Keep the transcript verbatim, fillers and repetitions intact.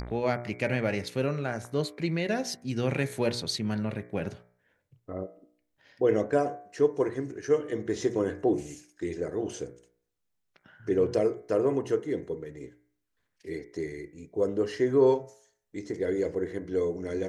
tocó aplicarme varias. Fueron las dos primeras y dos refuerzos, si mal no recuerdo. Ah, bueno, acá yo, por ejemplo, yo empecé con Sputnik, que es la rusa, pero tar- tardó mucho tiempo en venir. Este, y cuando llegó, viste que había, por ejemplo, una